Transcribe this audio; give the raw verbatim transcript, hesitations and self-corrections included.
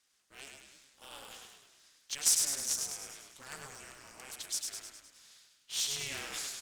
right? Uh, Jessica's uh, grandmother, my wife Jessica, she, uh,